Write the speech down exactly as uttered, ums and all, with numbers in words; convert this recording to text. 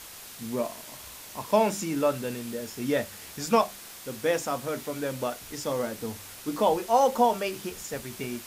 Raw. I can't see London in there, so yeah, it's not the best I've heard from them, but it's alright though. We call we all call make hits every day.